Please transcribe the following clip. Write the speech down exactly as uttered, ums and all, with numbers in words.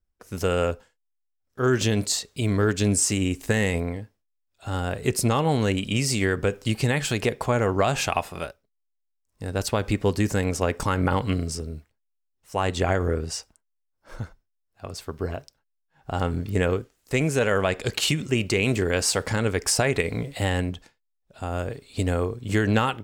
the urgent emergency thing, uh, it's not only easier, but you can actually get quite a rush off of it. You know, that's why people do things like climb mountains and fly gyros. That was for Brett. Um, you know, things that are like acutely dangerous are kind of exciting, and uh, you know, you're not